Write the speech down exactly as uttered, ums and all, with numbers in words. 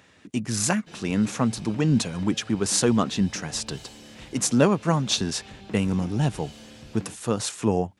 exactly in front of the window in which we were so much interested, its lower branches being on a level with the first floor